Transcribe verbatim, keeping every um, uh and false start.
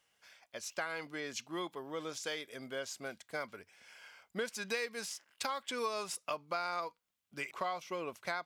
at Steinbridge Group, a real estate investment company. Mister Davis, talk to us about the Crossroad of Capital.